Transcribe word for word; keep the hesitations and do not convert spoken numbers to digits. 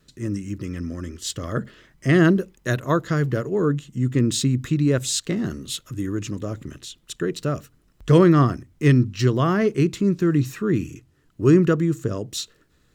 in the Evening and Morning Star. And at archive dot org, you can see P D F scans of the original documents. It's great stuff. Going on, in July eighteen thirty-three, William W. Phelps